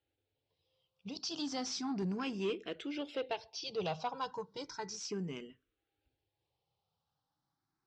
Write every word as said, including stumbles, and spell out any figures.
L'utilisation de noyer a toujours fait partie de la pharmacopée traditionnelle.